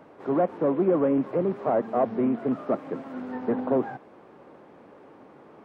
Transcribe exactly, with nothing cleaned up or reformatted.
Correct or rearrange any part of the construction. This close...